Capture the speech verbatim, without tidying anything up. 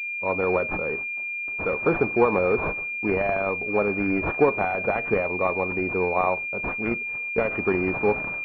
on their website. So first and foremost, we have one of these score pads. I actually haven't got one of these in a while. That's sweet. They're actually pretty useful.